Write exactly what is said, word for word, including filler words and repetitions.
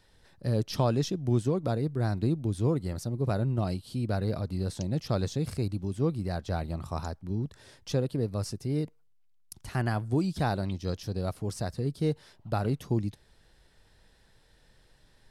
چالش بزرگ برای برندهای بزرگه. مثلا میگه برای نایکی، برای آدیداس و اینا چالش‌های خیلی بزرگی در جریان خواهد بود، چرا که به واسطه تنوعی که الان ایجاد شده و فرصت‌هایی که برای تولید